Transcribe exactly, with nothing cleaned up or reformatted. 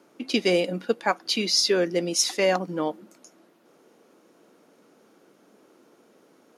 Cultivée un peu partout sur l'hémisphère nord.